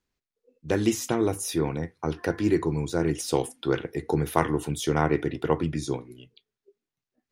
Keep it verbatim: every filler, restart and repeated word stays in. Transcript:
Dall'installazione al capire come usare il software e come farlo funzionare per i propri bisogni.